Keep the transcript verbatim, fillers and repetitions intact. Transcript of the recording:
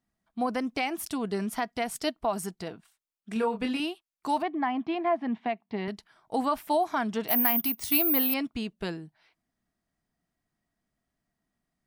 More than ten students had tested positive. Globally, COVID nineteen has infected over four hundred ninety-three million people.